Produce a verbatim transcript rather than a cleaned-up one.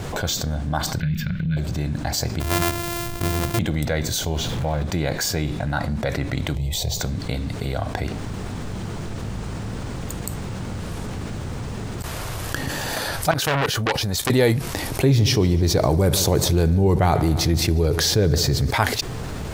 customer master data loaded in S A P. B W data source via D X C and that embedded B W system in E R P. Thanks very much for watching this video. Please ensure you visit our website to learn more about the AgilityWorks services and packages.